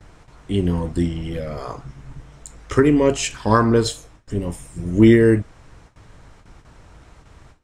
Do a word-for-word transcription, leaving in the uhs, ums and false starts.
you know, the uh, pretty much harmless, you know, weird